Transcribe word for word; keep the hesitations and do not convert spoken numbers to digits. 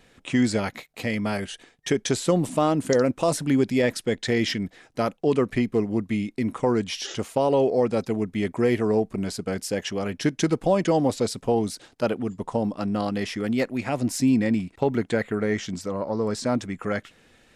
Cusack came out to, to some fanfare and possibly with the expectation that other people would be encouraged to follow, or that there would be a greater openness about sexuality, to, to the point almost, I suppose, that it would become a non-issue. And yet we haven't seen any public declarations, that are, although I stand to be correct.